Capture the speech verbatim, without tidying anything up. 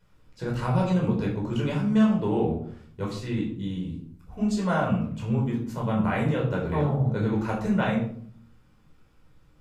제가 다 확인은 못했고 그 중에 한 명도 역시 이 홍지만 정무비서관 라인이었다 그래요. 어. 그러니까 결국 같은 라인